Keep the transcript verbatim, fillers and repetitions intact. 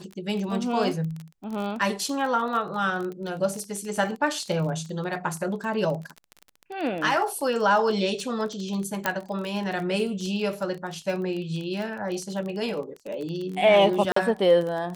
que vende um monte de Uhum. coisa. Uhum. Aí tinha lá uma, uma- um negócio especializado em pastel, acho que o nome era Pastel do Carioca. Hum. Aí eu fui lá, olhei, tinha um monte de gente sentada comendo, era meio-dia, eu falei pastel meio-dia, aí você já me ganhou, meu filho. Aí, aí É, eu com já, certeza.